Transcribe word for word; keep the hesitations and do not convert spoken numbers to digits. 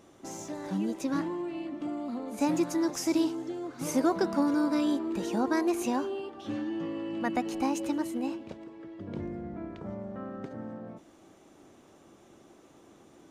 こんにちは。先日の薬すごく効能がいいって評判ですよ。また期待してますね。